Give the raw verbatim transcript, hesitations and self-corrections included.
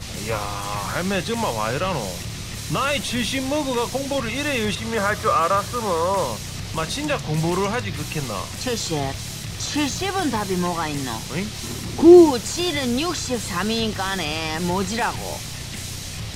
이야, 할매 정말 와 이라노. 나이 칠십 먹어가 공부를 이래 열심히 할 줄 알았으면 마 진짜 공부를 하지 그렇겠나. 칠십, 칠십은 답이 뭐가 있노? 어이? 구, 칠은 육십삼이니까네 뭐지라고.